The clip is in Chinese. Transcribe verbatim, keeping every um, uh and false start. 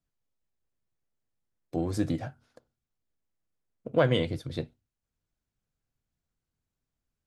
不是地毯，外面也可以出现。